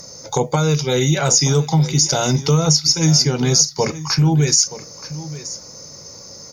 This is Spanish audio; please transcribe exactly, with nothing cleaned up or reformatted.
La Copa del Rey ha sido conquistada en todas sus ediciones por clubes.